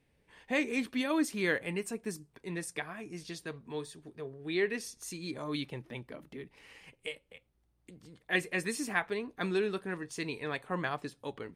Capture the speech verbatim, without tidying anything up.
hey, H B O is here. And it's like this, and this guy is just the most, the weirdest C E O you can think of, dude. It, it, as, as this is happening, I'm literally looking over at Sydney and like her mouth is open